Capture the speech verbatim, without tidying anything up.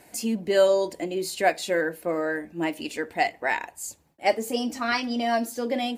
to build a new structure for my future pet rats. At the same time, you know, I'm still going to